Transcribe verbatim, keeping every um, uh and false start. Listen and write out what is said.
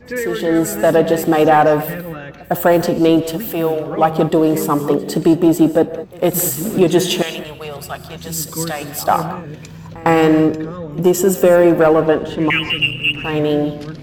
Decisions that are just made out of a frantic need to feel like you're doing something, to be busy, but it's you're just churning your wheels, like you're just staying stuck. And this is very relevant to my training